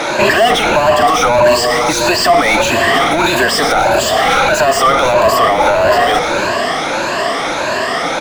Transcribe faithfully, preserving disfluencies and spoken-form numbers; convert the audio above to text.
em grande parte dos jovens, especialmente universitários. Essa ação é pela pastoral da